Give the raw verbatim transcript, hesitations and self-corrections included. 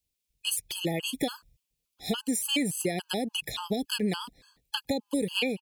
اس کھلاڑی کا حد سے زیادہ دکھاوا کرنا تکبر ہے۔